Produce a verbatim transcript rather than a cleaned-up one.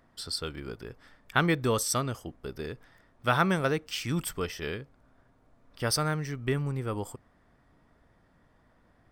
حسابی بده، هم یه داستان خوب بده و هم اینقدر کیوت باشه که اصلا همینجور بمونی و با خود